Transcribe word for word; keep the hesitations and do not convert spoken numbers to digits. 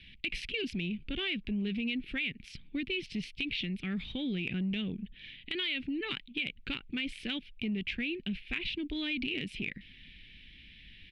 Excuse me, but I have been living in France, where these distinctions are wholly unknown, and I have not yet got myself in the train of fashionable ideas here.